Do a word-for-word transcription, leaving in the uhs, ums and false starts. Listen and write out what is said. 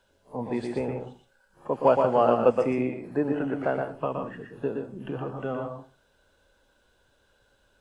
on these things for quite a while, but he didn't really plan to publish it. Do you have the